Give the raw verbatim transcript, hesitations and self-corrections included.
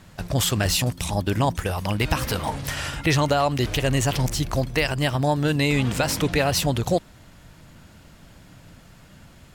La consommation prend de l'ampleur dans le département. Les gendarmes des Pyrénées-Atlantiques ont dernièrement mené une vaste opération de contrôle